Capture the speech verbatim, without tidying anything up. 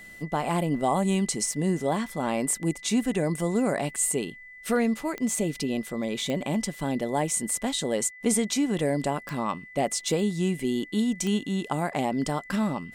by adding volume to smooth laugh lines with Juvederm Volure X C. For important safety information and to find a licensed specialist, visit Juvederm dot com. That's J U V E D E R M dot com.